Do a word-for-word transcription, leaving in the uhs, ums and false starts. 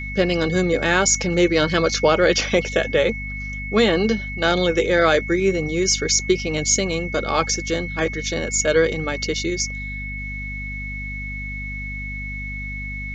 depending on whom you ask, and maybe on how much water I drank that day. Wind, not only the air I breathe and use for speaking and singing, but oxygen, hydrogen, et cetera in my tissues.